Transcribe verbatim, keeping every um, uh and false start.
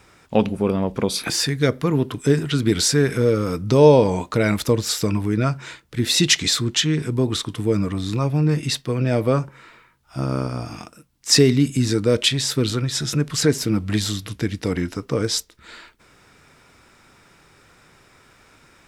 отговор на въпроса. Сега, първото е, разбира се, до края на Втората световна война, при всички случаи българското военно разузнаване изпълнява а, цели и задачи, свързани с непосредствена близост до територията, т.е.